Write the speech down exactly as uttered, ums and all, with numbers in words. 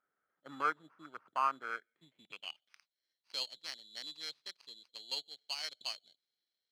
emergency responder two-seater box. So again, in many jurisdictions, the local fire department